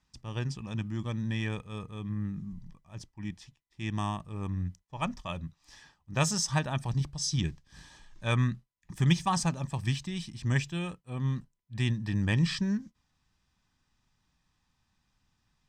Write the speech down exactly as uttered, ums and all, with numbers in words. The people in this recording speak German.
Transparenz und eine Bürgernähe äh, ähm, als Politikthema ähm, vorantreiben. Und das ist halt einfach nicht passiert. Ähm, für mich war es halt einfach wichtig, ich möchte ähm, den, den Menschen